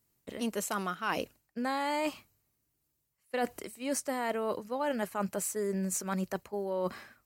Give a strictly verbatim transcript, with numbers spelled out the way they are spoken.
Inte samma high. Nej. För att för just det här att vara den här fantasin som man hittar på och,